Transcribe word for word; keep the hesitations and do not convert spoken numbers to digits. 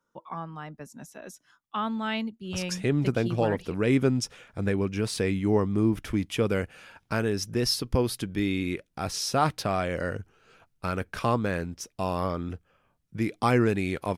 online businesses. Online being asks him to then call up the Ravens, and they will just say your move to each other. And is this supposed to be a satire and a comment on the irony of